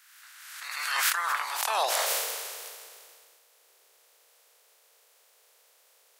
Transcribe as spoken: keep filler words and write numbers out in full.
No problem at all.